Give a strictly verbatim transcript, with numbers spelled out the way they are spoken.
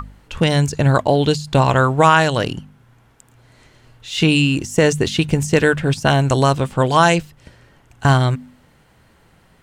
twins and her oldest daughter, Riley. She says that she considered her son the love of her life. Um,